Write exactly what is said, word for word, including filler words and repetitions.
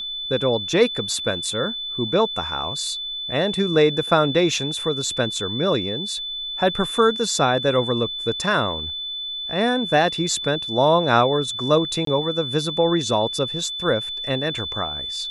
that old Jacob Spencer, who built the house, and who laid the foundations for the Spencer millions, had preferred the side that overlooked the town, and that he spent long hours gloating over the visible results of his thrift and enterprise.